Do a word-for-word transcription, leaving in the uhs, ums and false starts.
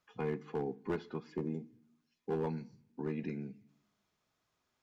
played for Bristol City, Fulham, Reading,